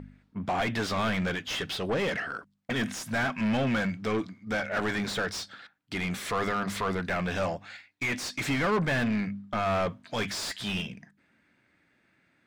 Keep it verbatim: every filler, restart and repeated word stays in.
by design that it chips away at her. And it's that moment though that everything starts getting further and further down the hill. It's, if you've ever been uh, like skiing,